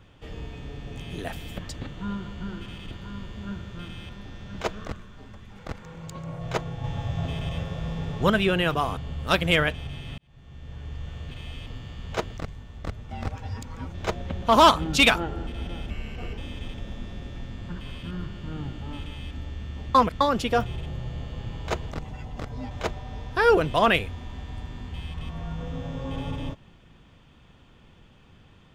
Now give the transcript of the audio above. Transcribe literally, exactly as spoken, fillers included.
Left. One of you are nearby. I can hear it. Haha! Chica! Oh, come on, Chica! Oh, and Bonnie!